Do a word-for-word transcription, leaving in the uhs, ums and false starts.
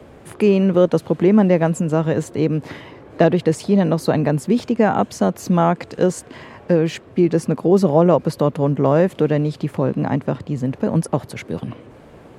gehen wird. Das Problem an der ganzen Sache ist eben, dadurch, dass China noch so ein ganz wichtiger Absatzmarkt ist, äh, spielt es eine große Rolle, ob es dort rund läuft oder nicht. Die Folgen einfach, die sind bei uns auch zu spüren.